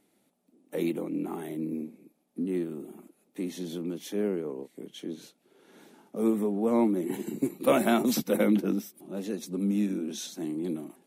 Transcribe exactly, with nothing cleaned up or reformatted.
eight or nine new pieces of material, which is overwhelming by our standards. It's the muse thing, you know.